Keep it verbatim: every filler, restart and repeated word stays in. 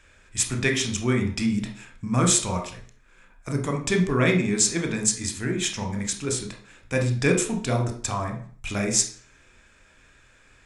His predictions were indeed most startling, and the contemporaneous evidence is very strong and explicit that he did foretell the time, place,